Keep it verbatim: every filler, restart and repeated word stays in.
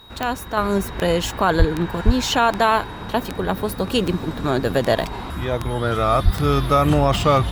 Aceasta înspre școală în Cornișa, dar traficul a fost ok din punctul meu de vedere. E aglomerat, dar nu așa